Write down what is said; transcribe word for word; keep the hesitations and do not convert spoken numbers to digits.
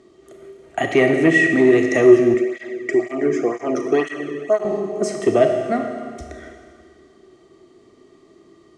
At the end of it, maybe like thousand two hundred or hundred quid. Oh, that's not too bad, no?